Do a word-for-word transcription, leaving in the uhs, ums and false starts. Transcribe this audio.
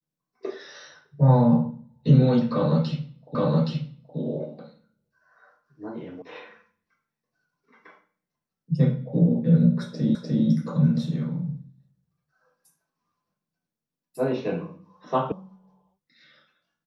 まあ、エモいかな、結構、かな、結構、何エモい。結構エモくていい、ていい感じよ。何してんの？サークル？